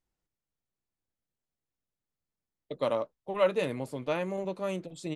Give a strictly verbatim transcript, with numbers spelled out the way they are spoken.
だから、これあれだよね、もうそのダイヤモンド会員として